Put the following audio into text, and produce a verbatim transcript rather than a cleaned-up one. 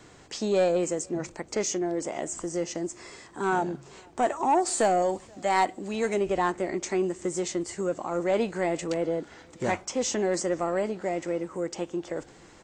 P As, as nurse practitioners, as physicians, um, yeah. but also that we are going to get out there and train the physicians who have already graduated, the yeah. practitioners that have already graduated who are taking care of